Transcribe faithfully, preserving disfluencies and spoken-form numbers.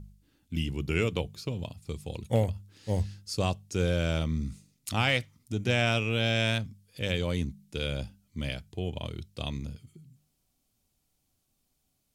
liv och död också, va, för folk. Ja, ja. Så att eh, nej, det där eh, är jag inte med på, va, utan